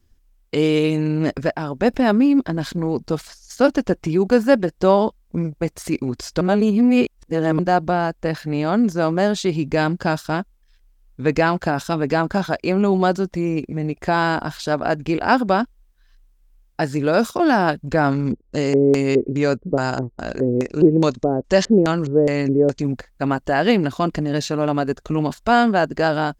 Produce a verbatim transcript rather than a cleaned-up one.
והרבה פעמים אנחנו תופסות את התיוג הזה בתור מציאות. זאת אומרת, אם היא למדה בטכניון, זה אומר שהיא גם ככה, וגם ככה, וגם ככה. אם לעומת זאת היא מניקה עכשיו עד גיל ארבע, אז היא לא יכולה גם אה, להיות ב, אה, ללמוד בטכניון ולהיות עם כמה תארים, נכון? כנראה שלא למדת כלום אף פעם, ואת גרה